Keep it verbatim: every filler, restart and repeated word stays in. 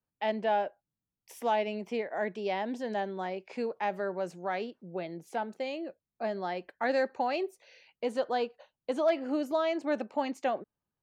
end up sliding into our D Ms, and then like whoever was right wins something. And like, are there points? Is it like is it like Whose Lines where the points don't